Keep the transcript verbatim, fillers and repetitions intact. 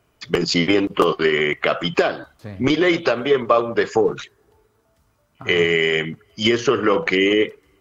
vencimientos de capital. Sí. Milei también va a un default. Eh, y eso es lo que